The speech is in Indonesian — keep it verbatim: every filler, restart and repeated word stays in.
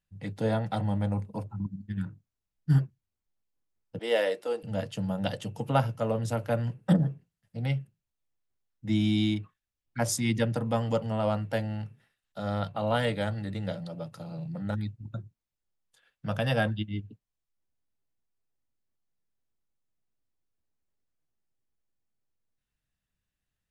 Itu yang armamen ut- utamanya. Tapi ya itu nggak cuma nggak cukup lah kalau misalkan ini dikasih jam terbang buat ngelawan tank eh, alay kan, jadi nggak nggak bakal menang itu kan. Makanya kan di